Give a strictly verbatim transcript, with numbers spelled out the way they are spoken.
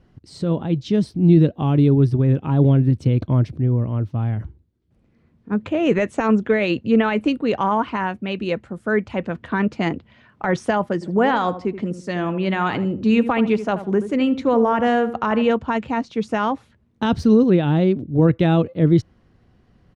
So I just knew that audio was the way that I wanted to take Entrepreneur on Fire. Okay, that sounds great. You know, I think we all have maybe a preferred type of content ourselves as well to consume, you know, and do you find yourself listening to a lot of audio podcasts yourself? Absolutely. I work out every